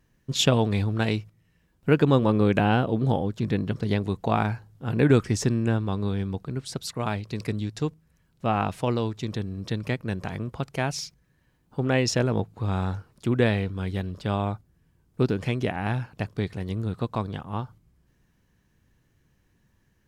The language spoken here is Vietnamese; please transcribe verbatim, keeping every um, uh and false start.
show ngày hôm nay. Rất cảm ơn mọi người đã ủng hộ chương trình trong thời gian vừa qua. À, nếu được thì xin mọi người một cái nút subscribe trên kênh YouTube và follow chương trình trên các nền tảng podcast. Hôm nay sẽ là một uh, chủ đề mà dành cho đối tượng khán giả, đặc biệt là những người có con nhỏ.